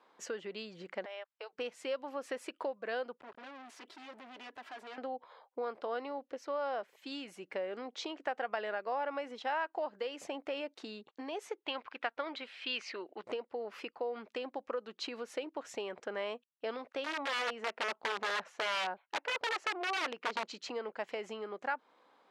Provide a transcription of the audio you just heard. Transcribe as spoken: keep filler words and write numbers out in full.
pessoa jurídica, né? Eu percebo você se cobrando por, não, isso aqui eu deveria estar fazendo o Antônio pessoa física, eu não tinha que estar trabalhando agora, mas já acordei e sentei aqui. Nesse tempo que está tão difícil, o tempo ficou um tempo produtivo cem por cento, né? Eu não tenho mais aquela conversa, aquela conversa mole que a gente tinha no cafezinho no trabalho.